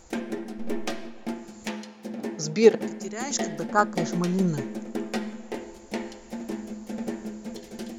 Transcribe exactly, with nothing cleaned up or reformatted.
Сбер, ты теряешь, когда какаешь малина?